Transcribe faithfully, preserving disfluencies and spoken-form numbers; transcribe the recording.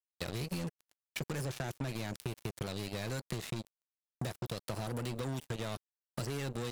a végén, és akkor ez a srác megjelent két héttel a vége előtt, és így befutott a harmadikba úgy, hogy a, az élboly